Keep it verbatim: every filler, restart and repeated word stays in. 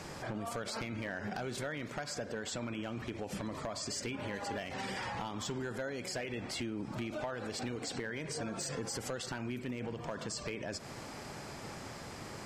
when we first came here. I was very impressed that there are so many young people from across the state here today. Um, so we were very excited to be part of this new experience, and it's it's the first time we've been able to participate as